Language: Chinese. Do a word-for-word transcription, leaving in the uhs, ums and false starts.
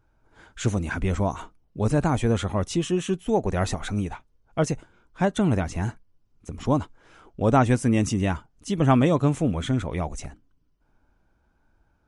师傅，你还别说啊，我在大学的时候其实是做过点小生意的，而且还挣了点钱。怎么说呢？我大学四年期间啊，基本上没有跟父母伸手要过钱。